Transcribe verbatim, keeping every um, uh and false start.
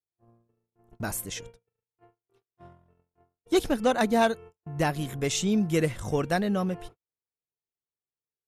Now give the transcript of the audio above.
بسته شد. یک مقدار اگر دقیق بشیم گره خوردن نام پی...